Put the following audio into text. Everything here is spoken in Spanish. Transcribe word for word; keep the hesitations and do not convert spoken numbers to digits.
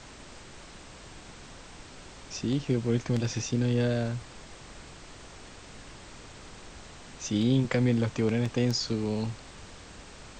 Sí, que por último el asesino ya... Sí, en cambio los tiburones están en su...